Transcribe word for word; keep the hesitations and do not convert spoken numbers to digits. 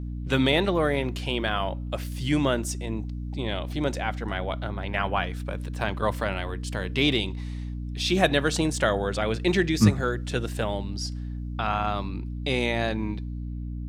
The Mandalorian came out a few months in, you know, a few months after my uh, my now wife, but at the time girlfriend and I were started dating. She had never seen Star Wars. I was introducing mm. her to the films, um, and